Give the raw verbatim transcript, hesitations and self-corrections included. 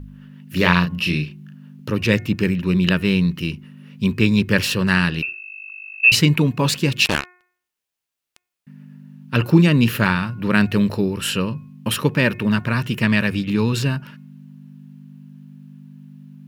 viaggi, progetti per il duemilaventi, impegni personali. Mi sento un po' schiacciato. Alcuni anni fa, durante un corso, ho scoperto una pratica meravigliosa